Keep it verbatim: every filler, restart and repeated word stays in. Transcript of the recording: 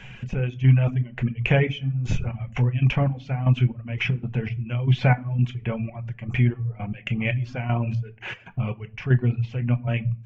It says do nothing on communications. Uh, for internal sounds, we want to make sure that there's no sounds. We don't want the computer uh, making any sounds that uh, would trigger the signaling.